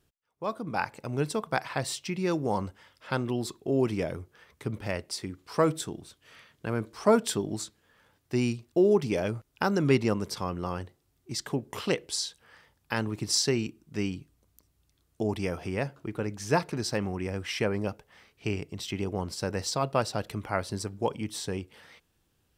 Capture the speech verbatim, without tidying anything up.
Welcome back. I'm going to talk about how Studio One handles audio compared to Pro Tools. Now in Pro Tools, the audio and the MIDI on the timeline is called clips, and we can see the audio here. We've got exactly the same audio showing up here in Studio One, so they're side-by-side comparisons of what you'd see